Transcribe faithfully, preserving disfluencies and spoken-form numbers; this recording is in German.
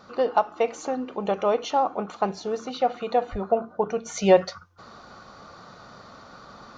abwechselnd unter deutscher und französischer Federführung produziert.